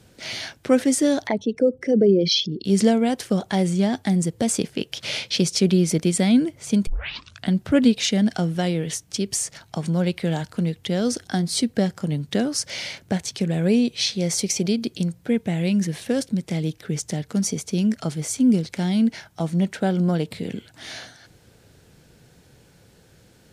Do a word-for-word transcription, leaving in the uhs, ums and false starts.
Professor Akiko Kobayashi is laureate for Asia and the Pacific. She studies the design, synthesis, and production of various types of molecular conductors and superconductors. Particularly, she has succeeded in preparing the first metallic crystal consisting of a single kind of neutral molecule.